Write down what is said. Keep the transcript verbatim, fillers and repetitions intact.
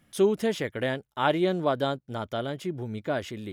चवथ्या शेंकड्यांत आर्यन वादांत नातालांची भुमिका आशिल्ली.